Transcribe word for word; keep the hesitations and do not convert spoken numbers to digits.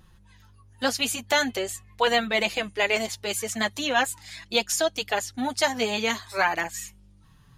Los visitantes pueden ver ejemplares de especies nativas y exóticas, muchas de ellas raras.